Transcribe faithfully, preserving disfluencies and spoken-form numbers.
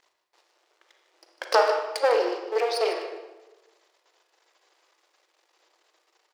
Кто твои друзья?